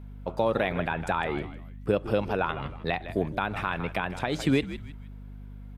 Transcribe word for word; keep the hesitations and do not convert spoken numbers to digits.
แล้วก็แรงบันดาลใจเพื่อเพิ่มพลังและภูมิต้านทานในการใช้ชีวิต